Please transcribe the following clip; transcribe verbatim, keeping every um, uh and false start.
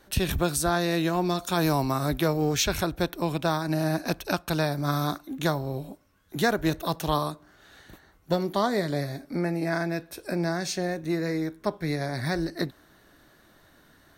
تيخ بغزاية يوم قيومة جو شخل بيت أغدانة اتأقليمة جو قربية أطرى بمطايلة من يانت ناشة ديلي طبية هل